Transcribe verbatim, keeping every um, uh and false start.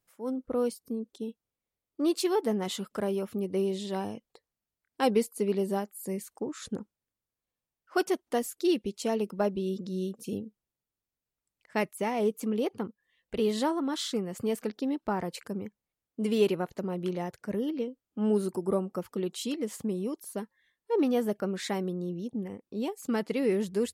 фон простенький. Ничего до наших краев не доезжает. А без цивилизации скучно. Хоть от тоски и печали к бабе-яге иди. Хотя этим летом приезжала машина с несколькими парочками. Двери в автомобиле открыли, музыку громко включили, смеются, а меня за камышами не видно. Я смотрю и жду,